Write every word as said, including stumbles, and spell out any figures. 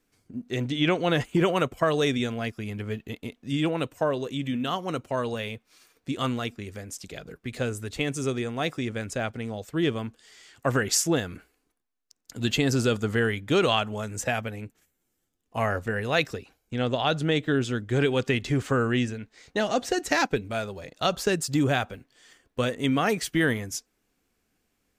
And you don't want to you don't want to parlay the unlikely individual. You don't want to parlay. You do not want to parlay the unlikely events together, because the chances of the unlikely events happening, all three of them, are very slim. The chances of the very good odd ones happening are very likely. You know, the odds makers are good at what they do for a reason. Now, upsets happen, by the way. Upsets do happen. But in my experience,